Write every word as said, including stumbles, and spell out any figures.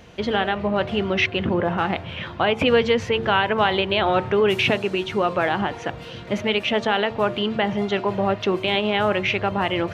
चलाना बहुत ही मुश्किल हो रहा है और इसी वजह से कार वाले ने ऑटो रिक्शा के बीच हुआ बड़ा हादसा। इसमें रिक्शा चालक और तीन पैसेंजर को बहुत चोटें आई हैं और रिक्शे का भारी नुकसान